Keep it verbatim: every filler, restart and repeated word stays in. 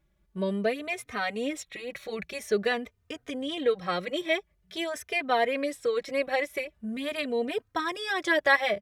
मुंबई में स्थानीय street food की सुगंध इतनी लुभावनी है कि उसके बारे में सोचने भर से मेरे मुँह में पानी आ जाता है।